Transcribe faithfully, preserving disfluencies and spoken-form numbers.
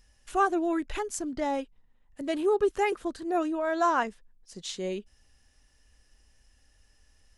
"Father will repent some day, and then he will be thankful to know you are alive," said she.